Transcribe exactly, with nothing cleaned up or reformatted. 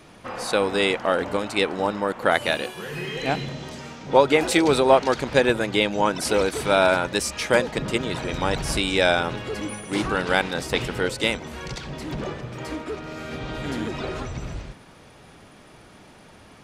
So they are going to get one more crack at it. Yeah. Well, game two was a lot more competitive than game one, so if uh, this trend continues, we might see um, Reaper and Randomness take their first game.